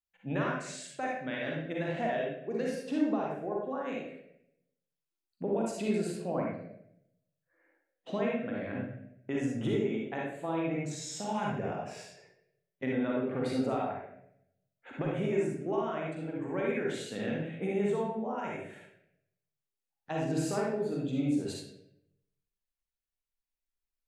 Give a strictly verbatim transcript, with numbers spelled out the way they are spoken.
Not Speckman in the head with this two by four plank. But what's Jesus' point? Plankman is giddy at finding sawdust in another person's eye. But he is blind to the greater sin in his own life. As disciples of Jesus,